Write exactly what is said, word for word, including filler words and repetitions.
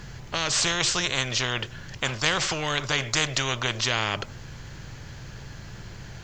uh, seriously injured, and therefore they did do a good job.